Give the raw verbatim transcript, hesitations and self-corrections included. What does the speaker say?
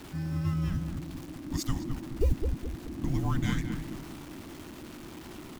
Let's do it. Delivery day.